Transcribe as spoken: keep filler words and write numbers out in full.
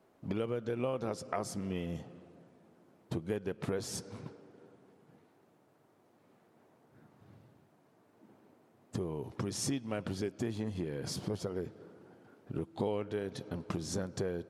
Beloved, the Lord has asked me to get the press to precede my presentation here, especially recorded and presented